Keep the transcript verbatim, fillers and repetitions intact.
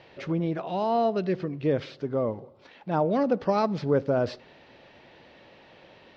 We need all the different gifts to go. Now, one of the problems with us